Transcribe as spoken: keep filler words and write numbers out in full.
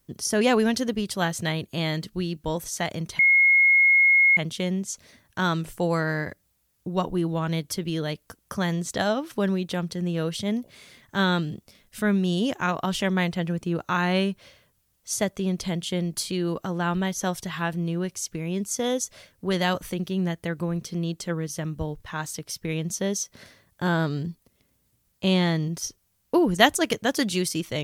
so yeah, we went to the beach last night and we both set intentions um, for what we wanted to be like cleansed of when we jumped in the ocean. Um, for me, I'll, I'll share my intention with you. I set the intention to allow myself to have new experiences without thinking that they're going to need to resemble past experiences. Um, and, oh, that's like, a, that's a juicy thing.